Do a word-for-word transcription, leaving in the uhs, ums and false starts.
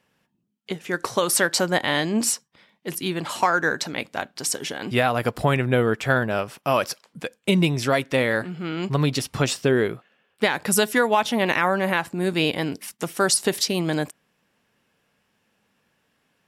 if you're closer to the end, it's even harder to make that decision. Yeah, like a point of no return of, oh, it's the ending's right there. Mm-hmm. Let me just push through. Yeah, because if you're watching an hour and a half movie and the first fifteen minutes